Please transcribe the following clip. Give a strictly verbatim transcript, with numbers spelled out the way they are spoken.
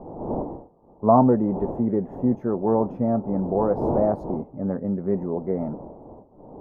Lombardy defeated future world champion Boris Spassky in their individual game.